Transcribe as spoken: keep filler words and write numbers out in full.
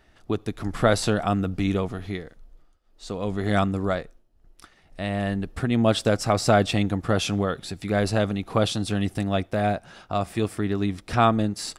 with the compressor on the beat over here. So over here on the right. And pretty much that's how sidechain compression works. If you guys have any questions or anything like that, uh, feel free to leave comments